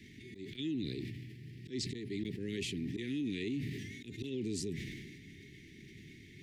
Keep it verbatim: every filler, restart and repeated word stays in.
the only peacekeeping operation, the only upholders of